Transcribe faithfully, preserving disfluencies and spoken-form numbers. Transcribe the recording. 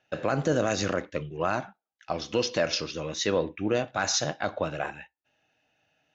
De planta de base rectangular, als dos terços de la seva altura passa a quadrada.